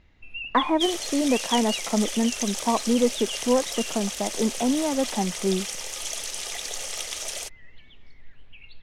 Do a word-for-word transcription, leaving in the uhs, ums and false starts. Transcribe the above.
I haven't seen the kind of commitment from top leadership towards the concept in any other country.